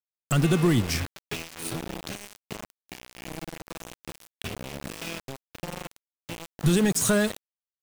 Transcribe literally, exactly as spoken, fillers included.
Under the bridge. Deuxième extrait,